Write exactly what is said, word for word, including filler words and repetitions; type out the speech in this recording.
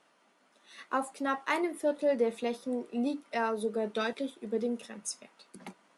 Auf knapp einem Viertel der Flächen liegt er sogar deutlich über dem Grenzwert.